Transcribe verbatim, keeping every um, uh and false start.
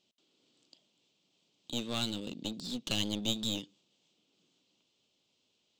Иваново, беги, Таня, беги.